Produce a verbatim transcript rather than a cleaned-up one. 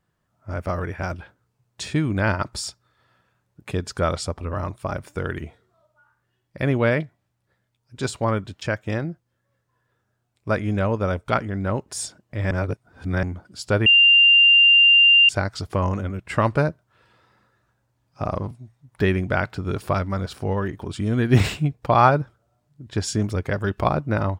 I've already had two naps. The kids got us up at around five thirty. Anyway, I just wanted to check in, let you know that I've got your notes, and I'm studying saxophone and a trumpet, uh, dating back to the five minus four equals unity pod. It just seems like every pod now